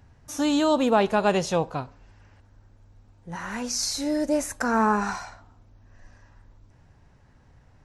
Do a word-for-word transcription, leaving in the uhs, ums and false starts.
水曜日はいかがでしょうか。来週ですか。